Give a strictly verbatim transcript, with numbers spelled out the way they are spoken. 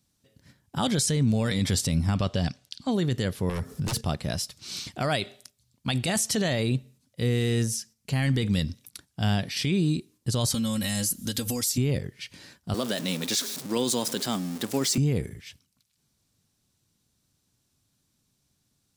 I'll just say more interesting. How about that? I'll leave it there for this podcast. All right. My guest today is Karen Bigman. Uh, she is also known as the Divorcierge. I love that name. It just rolls off the tongue. Divorcierge.